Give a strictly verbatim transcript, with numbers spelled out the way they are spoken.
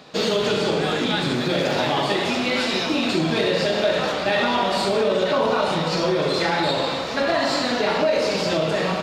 说这是我们地主队的，好不好？所以今天是以地主队的身份来帮我们所有的斗大神球友加油。那但是呢，两位其实有在。